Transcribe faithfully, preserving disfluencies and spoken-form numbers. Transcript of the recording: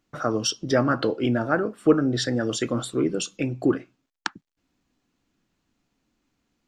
trazados Yamato y Nagaro fueron diseñados y construidos en Kure.